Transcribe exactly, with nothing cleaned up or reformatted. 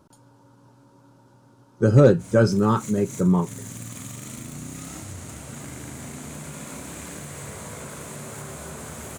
The hood does not make the monk.